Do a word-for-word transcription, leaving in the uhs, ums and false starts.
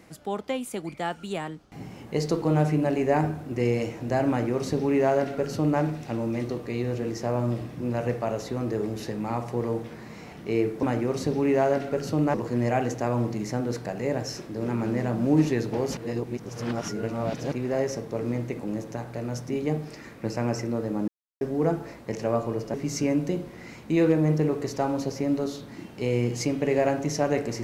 Transporte y seguridad vial. Esto con la finalidad de dar mayor seguridad al personal al momento que ellos realizaban una reparación de un semáforo, eh, mayor seguridad al personal. Por lo general estaban utilizando escaleras de una manera muy riesgosa. Las actividades actualmente con esta canastilla lo están haciendo de manera segura, el trabajo lo está eficiente y obviamente lo que estamos haciendo es eh, siempre garantizar de que si